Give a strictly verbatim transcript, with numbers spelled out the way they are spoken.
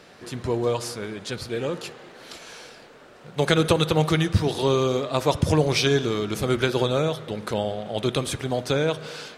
Tim Powers et James Blaylock. Donc un auteur notamment connu pour euh, avoir prolongé le, le fameux Blade Runner, donc en, en deux tomes supplémentaires,